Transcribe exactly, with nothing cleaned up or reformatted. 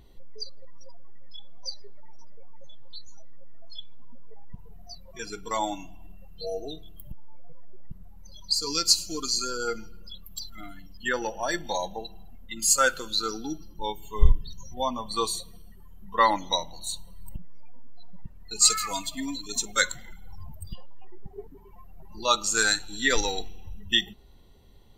As a brown oval. So let's for the uh, yellow eye bubble inside of the loop of uh, one of those brown bubbles. That's the front view, that's the back view. Like the yellow big